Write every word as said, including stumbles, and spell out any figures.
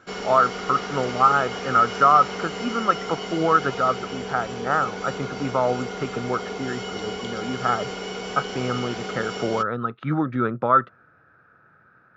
our personal lives and our jobs, because even like before the jobs that we've had now, I think that we've always taken work seriously. Like, you know, you had a family to care for, and like you were doing bar